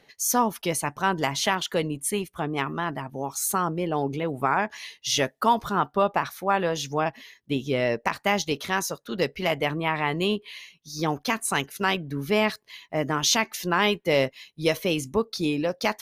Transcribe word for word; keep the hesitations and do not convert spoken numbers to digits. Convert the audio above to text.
Sauf que ça prend de la charge cognitive, premièrement, d'avoir cent mille onglets ouverts. Je comprends pas parfois, là, je vois des euh, partages d'écran, surtout depuis la dernière année. Ils ont quatre cinq fenêtres d'ouvertes. Euh, dans chaque fenêtre, euh, il y a Facebook qui est là, quatre